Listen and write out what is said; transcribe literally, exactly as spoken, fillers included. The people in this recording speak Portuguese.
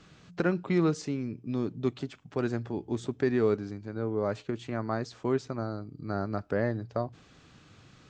tranquilo, assim, no- do que, tipo, por exemplo, os superiores, entendeu? Eu acho que eu tinha mais força na, na, na perna e tal.